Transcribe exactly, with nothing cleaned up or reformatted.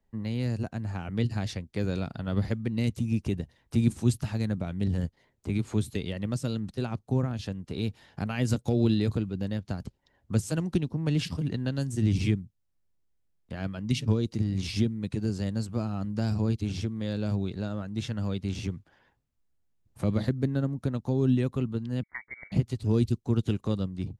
ان هي لا انا هعملها عشان كده، لا انا بحب ان هي تيجي كده، تيجي في وسط حاجه انا بعملها، تيجي في وسط يعني مثلا بتلعب كوره عشان ت- ايه، انا عايز اقوي اللياقه البدنيه بتاعتي. بس انا ممكن يكون ماليش خلق ان انا انزل الجيم، يعني ما عنديش هوايه الجيم كده زي ناس بقى عندها هوايه الجيم، يا لهوي لا ما عنديش انا هوايه الجيم. فبحب ان انا ممكن اقوي اللياقه البدنيه بحته هوايه كره القدم